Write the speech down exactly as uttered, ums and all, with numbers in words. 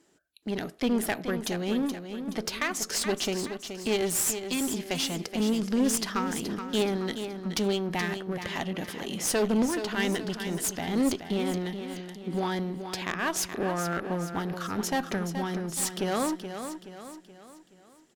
you know, things that we're doing, the task switching is inefficient, and we lose time in doing that repetitively. So the more time that we can spend in one task or, or one concept or one skill,